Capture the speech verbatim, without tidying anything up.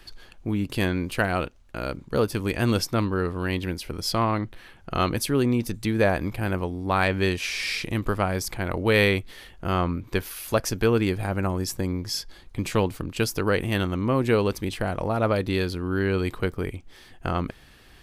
we can try out a relatively endless number of arrangements for the song. Um, it's really neat to do that in kind of a live-ish, improvised kind of way. Um, the flexibility of having all these things controlled from just the right hand on the Mojo lets me try out a lot of ideas really quickly. Um,